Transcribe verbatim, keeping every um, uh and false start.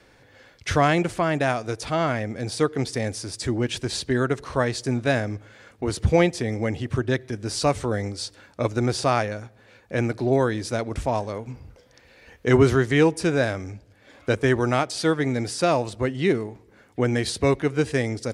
trying to find out the time and circumstances to which the Spirit of Christ in them was pointing when he predicted the sufferings of the Messiah and the glories that would follow. It was revealed to them that they were not serving themselves but you when they spoke of the things that